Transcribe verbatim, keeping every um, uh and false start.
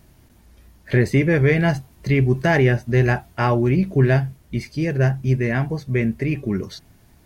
Recibe venas tributarias de la aurícula izquierda y de ambos ventrículos.